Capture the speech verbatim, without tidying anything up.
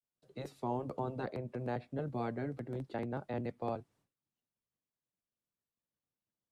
is found on the international border between China and Nepal.